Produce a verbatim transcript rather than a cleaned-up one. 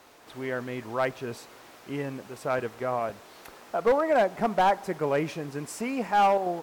We are made righteous in the sight of God. Uh, but we're going to come back to Galatians and see how